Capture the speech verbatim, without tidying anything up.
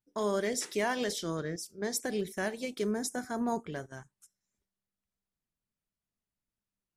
ώρες και άλλες ώρες μες στα λιθάρια και μες στα χαμόκλαδα.